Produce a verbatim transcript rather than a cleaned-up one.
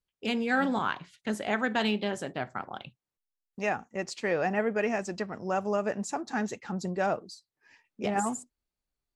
in your life, because everybody does it differently. Yeah, it's true. And everybody has a different level of it. And sometimes it comes and goes, you yes. know?